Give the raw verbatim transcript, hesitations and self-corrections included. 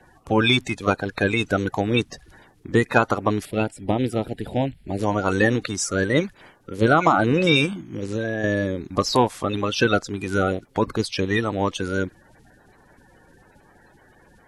הפוליטית והכלכלית המקומית בקטר, במפרץ, במזרח התיכון, מה זה אומר עלינו כישראלים, ולמה אני, וזה בסוף אני מרשה לעצמי כי זה הפודקאסט שלי, למרות שזה